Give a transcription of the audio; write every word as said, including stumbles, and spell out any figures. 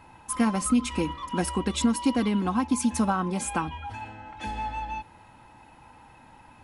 vesničky, ve skutečnosti tedy mnohatisícová města.